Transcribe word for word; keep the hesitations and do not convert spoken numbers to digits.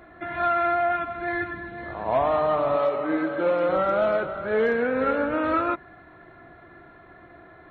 عابدات